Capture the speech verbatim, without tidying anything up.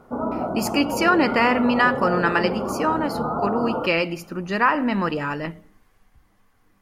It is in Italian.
L'iscrizione termina con una maledizione su colui che distruggerà il memoriale.